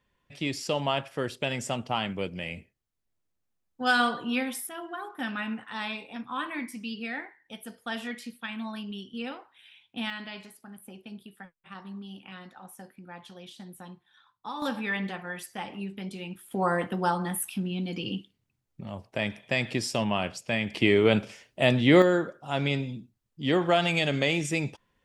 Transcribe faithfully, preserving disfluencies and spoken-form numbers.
Thank you so much for spending some time with me. Well, you're so welcome. I'm I am honored to be here. It's a pleasure to finally meet you. And I just want to say thank you for having me, and also congratulations on all of your endeavors that you've been doing for the wellness community. No, thank thank you so much. Thank you. And and you're, I mean, you're running an amazing